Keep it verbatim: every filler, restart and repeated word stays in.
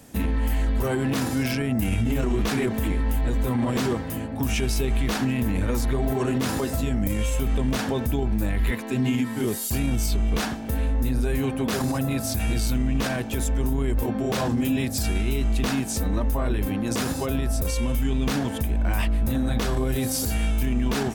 Правильных движений, нервы крепкие, это мое, куча всяких мнений, разговоры не по теме и все тому подобное как-то не ебет. Принципы не дают угомониться, из-за меня отец впервые побывал в милиции. И эти лица на палеве не запалиться, с мобилы мутки, а не наговориться. Тренировки